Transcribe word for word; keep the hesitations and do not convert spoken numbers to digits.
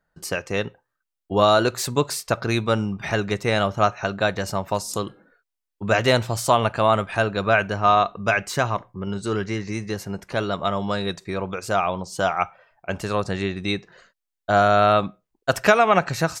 ساعتين، والاكس بوكس تقريبا بحلقتين او ثلاث حلقات جالس نفصل، وبعدين فصلنا كمان بحلقه بعدها بعد شهر من نزول الجيل الجديد جالس نتكلم انا وميد في ربع ساعه ونص ساعه عن تجربه الجيل الجديد. اتكلم انا كشخص